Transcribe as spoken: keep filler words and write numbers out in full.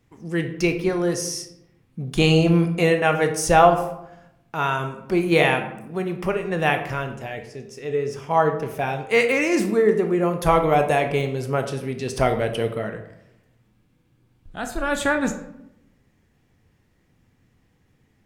ridiculous game in and of itself. Um, but yeah, when you put it into that context, it's it is hard to fathom. It, it is weird that we don't talk about that game as much as we just talk about Joe Carter. That's what I was trying to.